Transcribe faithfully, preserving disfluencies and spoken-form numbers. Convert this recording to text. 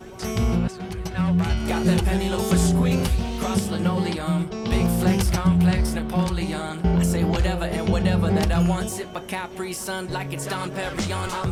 Got that penny loafer squeak, cross linoleum, big flex, complex, Napoleon. I say whatever and whatever that I want, sip a Capri Sun like it's Dom Perignon.